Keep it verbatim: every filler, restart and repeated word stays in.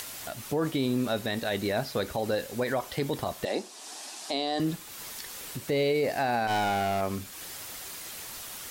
board game event idea, so I called it White Rock Tabletop Day. And they um,